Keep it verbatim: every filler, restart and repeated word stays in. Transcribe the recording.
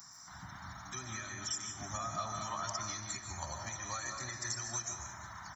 دنيا يصيبها أو امرأة ينكحها، وفي رواية يتزوجها.